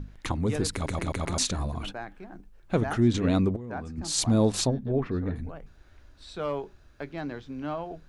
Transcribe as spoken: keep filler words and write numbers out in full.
Come with us, Starlight. Have a cruise around the world and smell salt water again. So, again, there's no